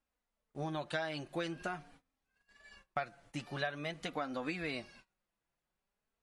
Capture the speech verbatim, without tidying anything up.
uno cae en cuenta, particularmente cuando vive